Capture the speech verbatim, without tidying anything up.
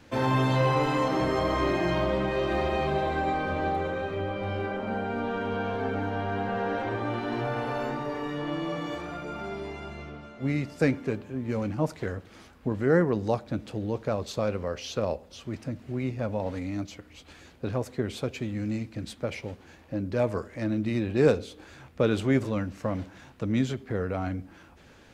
We think that, you know, in healthcare, we're very reluctant to look outside of ourselves. We think we have all the answers, that healthcare is such a unique and special endeavor, and indeed it is. But as we've learned from the music paradigm,